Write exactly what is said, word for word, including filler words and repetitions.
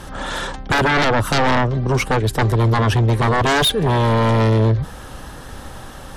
pero la bajada brusca que están teniendo los indicadores eh,